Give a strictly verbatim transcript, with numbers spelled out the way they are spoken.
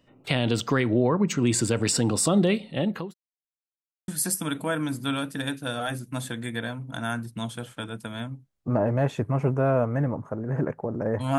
Canada's Great War, which releases every single Sunday, and Coast. في السيستم ريكويرمنتس دلوقتي لقيتها عايز اتناشر جيجا رام، انا عندي اتناشر فده تمام. ما ماشي اتناشر ده مينيمم، خلي بالك ولا ايه؟